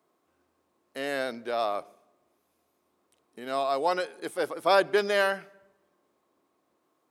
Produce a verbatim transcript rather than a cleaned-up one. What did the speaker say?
And, uh, you know, I wanted, if, if, if I had been there,